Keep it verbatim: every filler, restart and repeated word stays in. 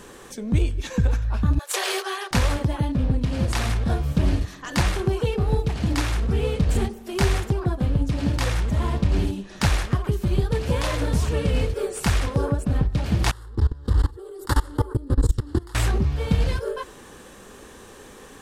to me. I'ma tell you about a boy that I knew when he was a friend. I like the way he moved, he moved real ten feet through my veins when he looked at me. I could feel the chemistry. This boy was not something about